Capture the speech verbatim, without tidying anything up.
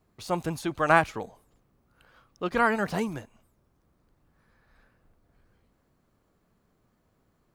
for something supernatural. Look at our entertainment.